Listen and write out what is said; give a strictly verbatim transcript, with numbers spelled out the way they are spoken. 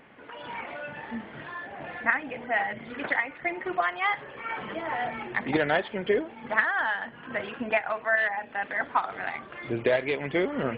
Now you get to, did you get your ice cream coupon yet? Yeah. You get an ice cream too? Yeah, that you can get over at the bear paw over there. Does Dad get one too? Or?